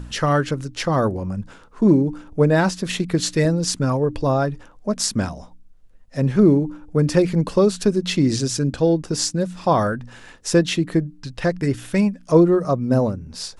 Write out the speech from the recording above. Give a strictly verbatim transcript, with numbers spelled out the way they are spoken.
charge of the charwoman, who, when asked if she could stand the smell, replied, "What smell?" and who, when taken close to the cheeses and told to sniff hard, said she could detect a faint odor of melons.